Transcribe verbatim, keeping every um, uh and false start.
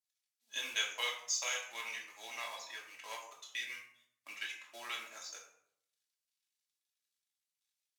In der Folgezeit wurden die Bewohner aus ihrem Dorf vertrieben und durch Polen ersetzt.